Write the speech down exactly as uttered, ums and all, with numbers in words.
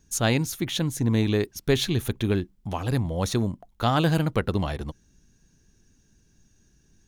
Science fiction സിനിമയിലെ special ഇഫക്റ്റുകൾ വളരെ മോശവും കാലഹരണപ്പെട്ടതുമായിരുന്നു.